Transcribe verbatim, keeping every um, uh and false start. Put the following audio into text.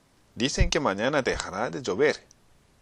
Dicen que mañana dejará de llover.